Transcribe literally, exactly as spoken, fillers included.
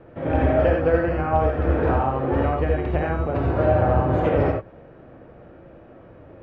Getting dirty now. Um, you know, getting camp and uh,